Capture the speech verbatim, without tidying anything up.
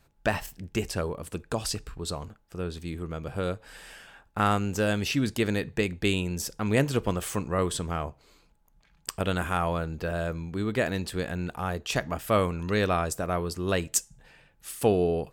Beth Ditto of The Gossip was on, for those of you who remember her. And um, she was giving it big beans, and we ended up on the front row somehow. I don't know how, and um, we were getting into it, and I checked my phone and realised that I was late for